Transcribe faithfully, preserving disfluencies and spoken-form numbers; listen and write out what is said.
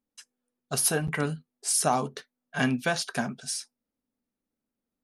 a Central, South, and West campus.